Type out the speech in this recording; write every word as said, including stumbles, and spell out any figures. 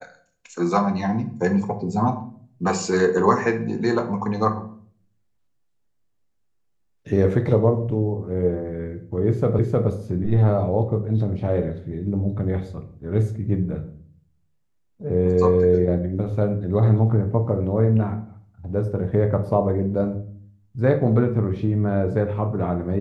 في الزمن يعني، فاهمني، في خط الزمن. بس الواحد ليه لا ممكن يجرب. هي فكرة برضو آه، كويسة، بس بس ليها عواقب انت مش عارف ايه اللي ممكن يحصل، ريسك جدا. بالظبط آه، كده. يعني مثلا الواحد ممكن يفكر ان هو يمنع احداث تاريخية كانت صعبة جدا، زي قنبلة هيروشيما، زي الحرب العالمية